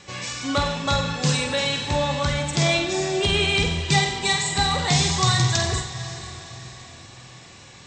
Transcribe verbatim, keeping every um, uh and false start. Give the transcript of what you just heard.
默默回味過去情。